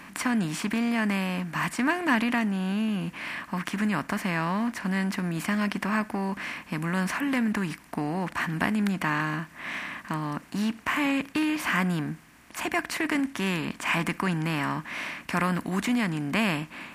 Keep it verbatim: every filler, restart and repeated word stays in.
이천이십일 년의 마지막 날이라니 어, 기분이 어떠세요? 저는 좀 이상하기도 하고 예, 물론 설렘도 있고 반반입니다. 어, 이팔일사 님 새벽 출근길 잘 듣고 있네요. 결혼 오 주년인데